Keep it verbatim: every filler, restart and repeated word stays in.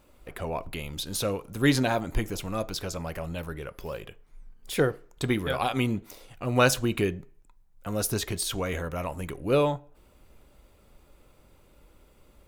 co-op games. And so the reason I haven't picked this one up is because I'm like, I'll never get it played. Sure. To be real. Yeah. I mean, unless we could, unless this could sway her, but I don't think it will.